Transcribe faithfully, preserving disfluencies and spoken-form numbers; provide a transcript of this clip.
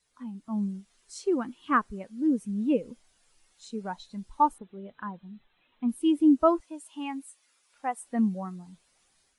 I am only too unhappy at losing you." She rushed impulsively at Ivan, and seizing both his hands, pressed them warmly.